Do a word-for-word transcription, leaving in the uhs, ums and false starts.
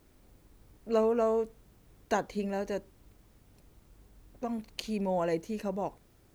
แล้วแล้วตัดทิ้งแล้วจะต้องคีโมอะไรที่เขาบอก